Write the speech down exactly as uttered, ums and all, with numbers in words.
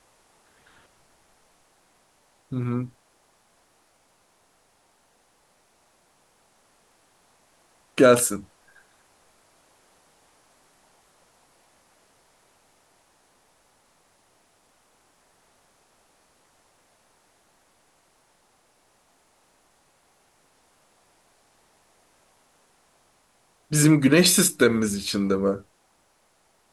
Hı hı. Gelsin. Bizim güneş sistemimiz içinde mi?